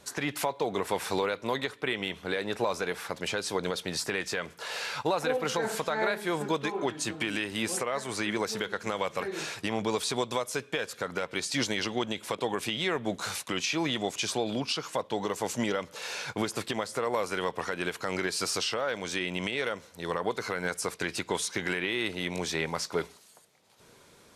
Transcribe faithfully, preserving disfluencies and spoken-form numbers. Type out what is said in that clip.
Стрит-фотографов, лауреат многих премий Леонид Лазарев отмечает сегодня восьмидесятилетие. Лазарев пришел в фотографию в годы оттепели и сразу заявил о себе как новатор. Ему было всего двадцать пять, когда престижный ежегодник Photography Yearbook включил его в число лучших фотографов мира. Выставки мастера Лазарева проходили в Конгрессе США и музее Немейера. Его работы хранятся в Третьяковской галерее и музее Москвы.